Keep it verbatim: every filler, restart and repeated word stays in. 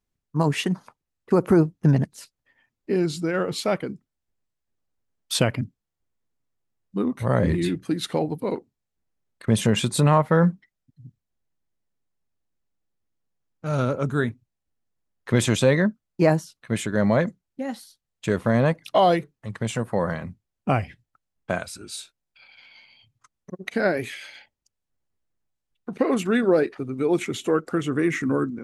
Motion to approve the minutes. Is there a second? Second. Luke, right. Can you please call the vote? Commissioner Schützenhofer? Uh, agree. Commissioner Sager? Yes. Commissioner Graham-White? Yes. Chair Franek? Aye. And Commissioner Forehand? Aye. Passes. Okay. Proposed rewrite of the Village Historic Preservation Ordinance